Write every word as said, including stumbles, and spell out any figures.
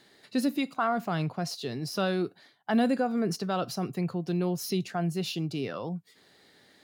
Just a few clarifying questions. So I know the government's developed something called the North Sea Transition Deal.